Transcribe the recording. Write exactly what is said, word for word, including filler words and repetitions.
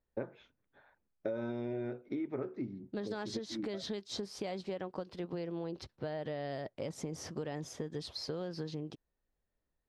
Percebes? Ah, e pronto, e Mas não consigo achas que as atividade. redes sociais vieram contribuir muito para essa insegurança das pessoas hoje em dia?